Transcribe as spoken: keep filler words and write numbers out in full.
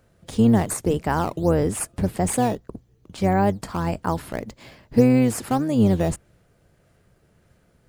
keynote speaker was Professor Gerard Tai Alfred, who's from the University